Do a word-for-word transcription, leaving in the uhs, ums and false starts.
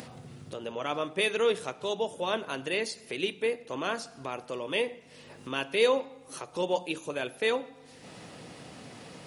donde moraban Pedro y Jacobo, Juan, Andrés, Felipe, Tomás, Bartolomé, Mateo, Jacobo hijo de Alfeo,